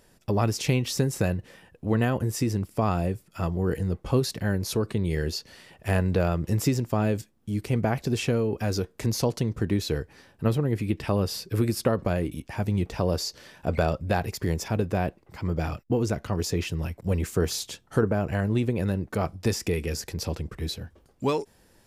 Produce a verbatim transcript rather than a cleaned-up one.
A lot has changed since then. We're now in season five. Um, we're in the post-Aaron Sorkin years. And um, in season five, you came back to the show as a consulting producer. And I was wondering if you could tell us, if we could start by having you tell us about that experience. How did that come about? What was that conversation like when you first heard about Aaron leaving and then got this gig as a consulting producer? Well,